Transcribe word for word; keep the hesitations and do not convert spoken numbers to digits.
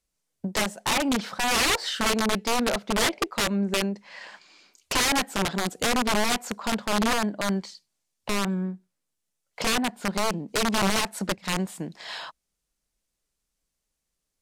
das eigentlich frei ausschwingen, mit dem wir auf die Welt gekommen sind, kleiner zu machen, uns irgendwie mehr zu kontrollieren und ähm, kleiner zu reden, irgendwie mehr zu begrenzen.